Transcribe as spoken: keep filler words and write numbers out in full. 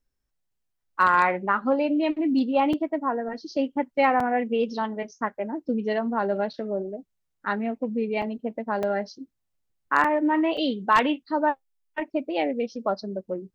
আর না হলে এমনি আমি বিরিয়ানি খেতে ভালোবাসি, সেই ক্ষেত্রে আর আমার ভেজ নন ভেজ থাকে না, তুমি যেরকম ভালোবাসো বললে। আমিও খুব বিরিয়ানি খেতে ভালোবাসি। আর মানে এই বাড়ির খাবার খেতেই আমি বেশি পছন্দ করি।